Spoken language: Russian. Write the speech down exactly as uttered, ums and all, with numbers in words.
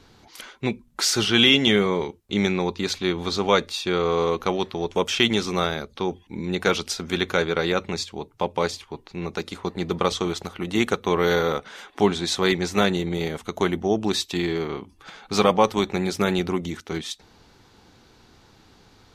Ну, к сожалению, именно вот если вызывать кого-то вот вообще не зная, то, мне кажется, велика вероятность вот попасть вот на таких вот недобросовестных людей, которые, пользуясь своими знаниями в какой-либо области, зарабатывают на незнании других. То есть